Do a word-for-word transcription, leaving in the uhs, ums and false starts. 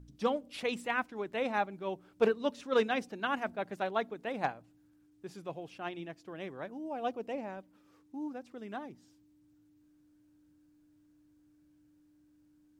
Don't chase after what they have and go, but it looks really nice to not have God because I like what they have. This is the whole shiny next door neighbor, right? Ooh, I like what they have. Ooh, that's really nice.